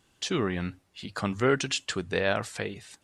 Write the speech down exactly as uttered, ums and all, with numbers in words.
Turian, he converted to their faith.